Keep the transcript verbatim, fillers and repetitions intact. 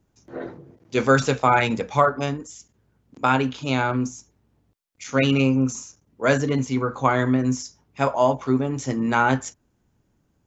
diversifying departments, body cams, trainings, residency requirements have all proven to not